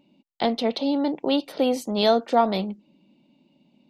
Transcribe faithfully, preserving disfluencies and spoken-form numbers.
Entertainment Weekly's Neil Drumming.